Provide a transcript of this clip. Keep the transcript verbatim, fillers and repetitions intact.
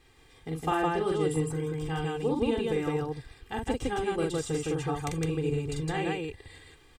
and five villages in Greene County will be unveiled at the County Legislature Health Committee meeting tonight.